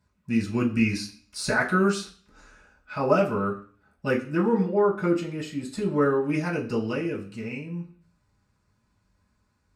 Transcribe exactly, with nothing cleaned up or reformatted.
these would-be sackers. However, like there were more coaching issues too, where we had a delay of game